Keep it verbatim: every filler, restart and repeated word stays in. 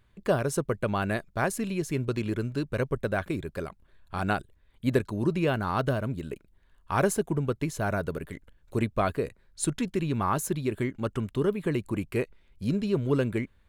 கிரேக்க அரச பட்டமான பாஸிலியஸ் என்பதிலிருந்து பெறப்பட்டதாக இருக்கலாம், ஆனால் இதற்கு உறுதியான ஆதாரம் இல்லை. அரச குடும்பத்தை சாராதவர்கள், குறிப்பாக சுற்றித் திரியும் ஆசிரியர்கள் மற்றும் துறவிகளைக் குறிக்க இந்திய மூலங்கள்